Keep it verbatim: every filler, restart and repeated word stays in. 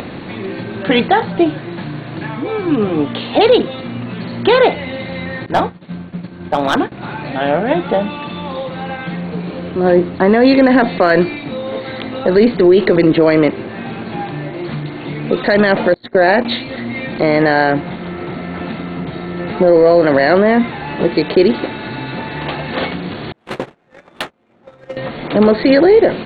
Pretty dusty. Hmm, kitty. Get it. No? Don't wanna? Alright then. Well, I know you're gonna have fun. At least a week of enjoyment. Take time out for a scratch and uh, a little rolling around there with your kitty. And we'll see you later.